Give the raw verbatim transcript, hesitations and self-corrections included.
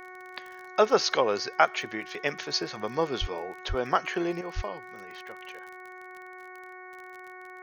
Other scholars attribute the emphasis of a mother's role to her matrilineal family structure.